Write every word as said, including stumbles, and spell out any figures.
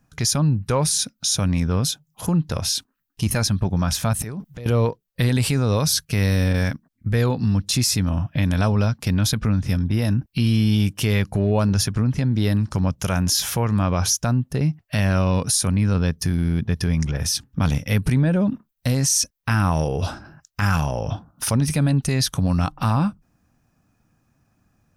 que son dos sonidos juntos. Quizás un poco más fácil, pero he elegido dos que veo muchísimo en el aula, que no se pronuncian bien y que cuando se pronuncian bien como transforma bastante el sonido de tu, de tu inglés. Vale, el primero es owl, owl. Fonéticamente es como una A,